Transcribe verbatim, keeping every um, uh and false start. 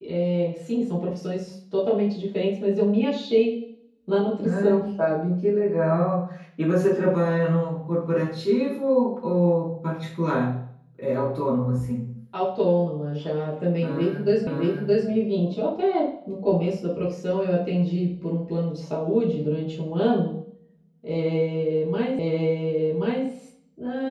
Eh, sim, são profissões totalmente diferentes, mas eu me achei na Ai, nutrição, sabe. que legal. E você trabalha no corporativo ou particular? É autônomo, assim? Autônoma já também desde Ah, dois desde tá. dois mil e vinte. Eu até no começo da profissão eu atendi por um plano de saúde durante um ano, eh, mas, eh, mas, ah